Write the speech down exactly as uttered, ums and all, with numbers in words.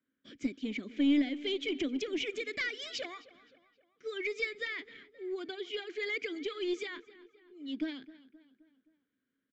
在天上飞来飞去拯救世界的大英雄。可是现在我倒需要谁来拯救一下？你看。